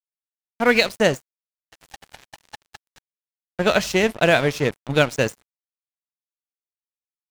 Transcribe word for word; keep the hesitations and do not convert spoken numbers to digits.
How do I get upstairs? I got a shiv? I don't have a shiv. I'm going upstairs.